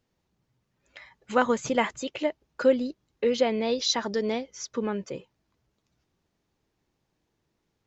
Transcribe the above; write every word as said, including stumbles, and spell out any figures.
Voir aussi l'article Colli Euganei Chardonnay Spumante.